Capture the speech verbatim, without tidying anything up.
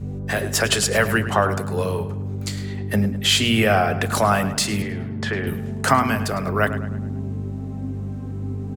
It touches every part of the globe. And she uh, declined to to comment on the record.